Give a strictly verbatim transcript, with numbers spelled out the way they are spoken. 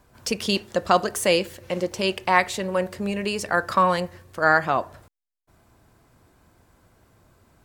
to keep the public safe and to take action when communities are calling for our help.